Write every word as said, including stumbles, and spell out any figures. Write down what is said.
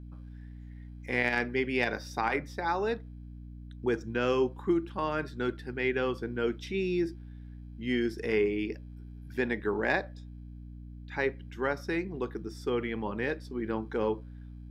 and maybe add a side salad with no croutons, no tomatoes, and no cheese. Use a vinaigrette type dressing. Look at the sodium on it so we don't go